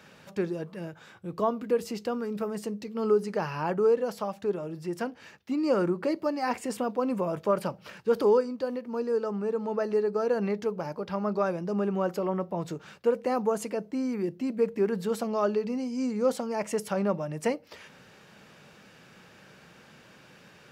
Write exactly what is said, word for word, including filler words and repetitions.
Computer system information टेक्नोलोजीका hardware र सफ्टवेयरहरू जे छन् तिनीहरूकै पनि एक्सेसमा पनि भर पर्छ। जस्तो हो इन्टरनेट मैले ल मेरो मोबाइल लिएर गएर नेटवर्क भएको ठाउँमा गएँ भने त मैले मोबाइल चलाउन पाउँछु, तर त्यहाँ बसेका ती ती व्यक्तिहरू जोसँग अलरेडी नै योसँग एक्सेस छैन भने चाहिँ